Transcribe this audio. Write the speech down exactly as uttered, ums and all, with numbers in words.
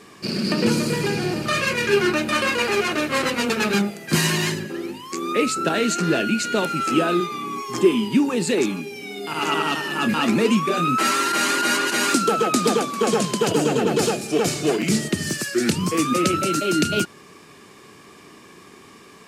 Esta es la lista oficial de U S A, American Top